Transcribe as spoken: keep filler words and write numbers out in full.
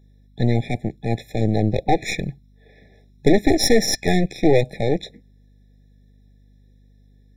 and you'll have an add phone number option. But if it says scan Q R code,